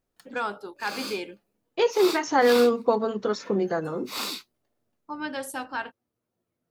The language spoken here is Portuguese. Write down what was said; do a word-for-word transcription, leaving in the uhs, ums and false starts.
Pronto, cabideiro. Esse aniversário o povo não trouxe comida, não? Oh, meu Deus do céu, claro.